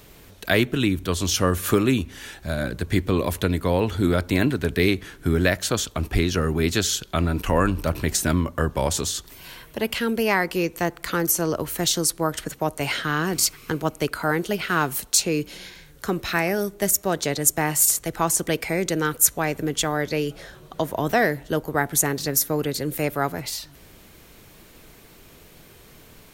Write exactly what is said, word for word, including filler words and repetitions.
I believe doesn't serve fully uh, the people of Donegal, who at the end of the day, who elects us and pays our wages, and in turn that makes them our bosses. But it can be argued that council officials worked with what they had and what they currently have to compile this budget as best they possibly could, and that's why the majority of other local representatives voted in favour of it.